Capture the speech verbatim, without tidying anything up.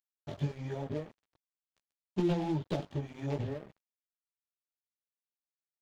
tatuyore, lau tatuyore,